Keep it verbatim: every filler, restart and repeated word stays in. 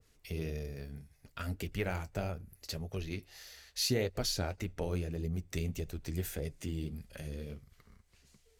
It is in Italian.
eh, anche pirata, diciamo così, si è passati poi a delle emittenti a tutti gli effetti eh,